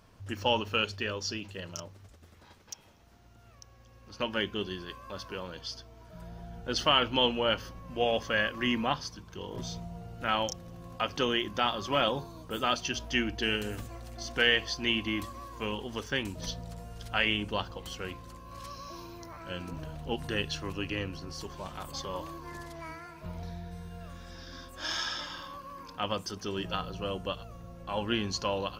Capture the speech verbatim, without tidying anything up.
before the first D L C came out. It's not very good, is it? Let's be honest. As far as Modern Warfare Remastered goes, now I've deleted that as well, but that's just due to space needed for other things, that is. Black Ops three, and updates for other games and stuff like that, so I've had to delete that as well, but I'll reinstall that